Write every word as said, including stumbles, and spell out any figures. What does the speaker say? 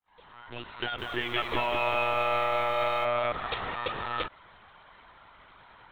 Singapore.